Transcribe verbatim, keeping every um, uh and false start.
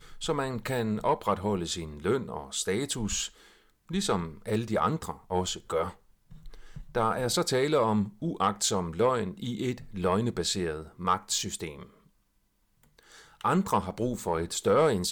så man kan opretholde sin løn og status, ligesom alle de andre også gør. Der er så tale om uagtsom løgn i et løgnebaseret magtsystem. Andre har brug for et større